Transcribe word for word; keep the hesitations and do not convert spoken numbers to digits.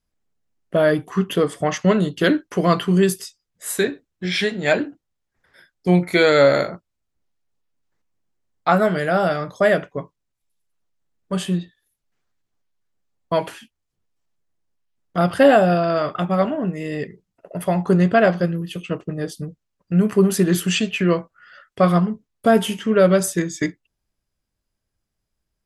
Bah écoute, euh, franchement, nickel. Pour un touriste, c'est génial. Donc, euh, ah non, mais là, euh, incroyable, quoi. Moi, je suis... en plus- Après, euh, apparemment, on est... Enfin, on connaît pas la vraie nourriture japonaise, nous. Nous, pour nous, c'est les sushis, tu vois. Apparemment, pas du tout là-bas, c'est... c'est...